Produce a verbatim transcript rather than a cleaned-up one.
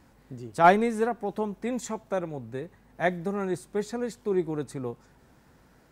চাইনিজরা প্রথম তিন সপ্তাহের মধ্যে এক ধরনের স্পেশালিস্ট তৈরি করেছিল